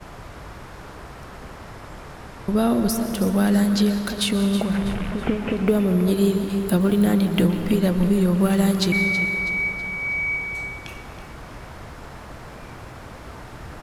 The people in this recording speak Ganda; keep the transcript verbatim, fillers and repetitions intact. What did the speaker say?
Obubaawo busatu obwa langi ya kacungwa buteekeddwa mu nnyiriri nga bulinaanidde obupiira bubiri obwa langi